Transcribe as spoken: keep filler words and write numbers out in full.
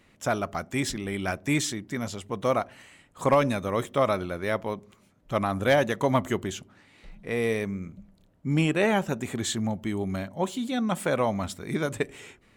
τσαλαπατήσει, λαιλατήσει, τι να σας πω τώρα, χρόνια τώρα, όχι τώρα δηλαδή, από τον Ανδρέα και ακόμα πιο πίσω. Ε, μοιραία θα τη χρησιμοποιούμε, όχι για να φερόμαστε. Είδατε